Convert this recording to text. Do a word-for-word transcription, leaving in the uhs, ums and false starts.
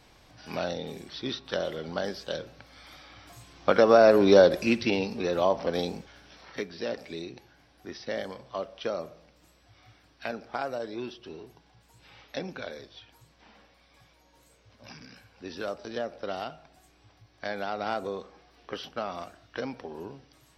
my sister and myself, whatever we are eating, we are offering exactly the same hot chop. And father used to encourage. This is Rath Yatra and Radha Krishna temple